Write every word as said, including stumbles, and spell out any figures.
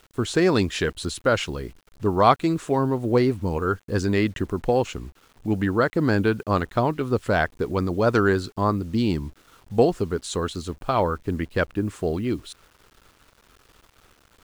For sailing ships especially, the rocking form of wave motor as an aid to propulsion will be recommended on account of the fact that when the weather is on the beam, both of its sources of power can be kept in full use.